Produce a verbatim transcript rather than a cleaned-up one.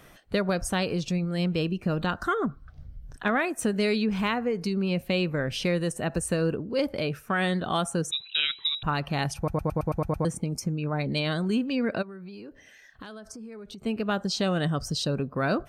Their website is dreamland baby co dot com. All right. So there you have it. Do me a favor. Share this episode with a friend. Also, podcast listening to me right now, and leave me a review. I love to hear what you think about the show, and it helps the show to grow.